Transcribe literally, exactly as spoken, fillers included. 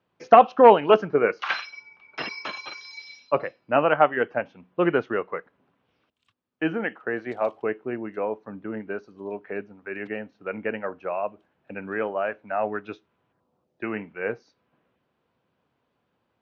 Stop scrolling. Listen to this. Okay, now that I have your attention, look at this real quick. Isn't it crazy how quickly we go from doing this as little kids in video games to then getting our job, and in real life, now we're just doing this?